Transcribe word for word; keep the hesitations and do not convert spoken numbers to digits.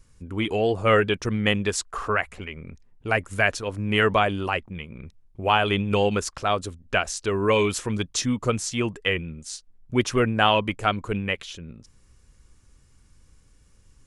and we all heard a tremendous crackling, like that of nearby lightning, while enormous clouds of dust arose from the two concealed ends, which were now become connections.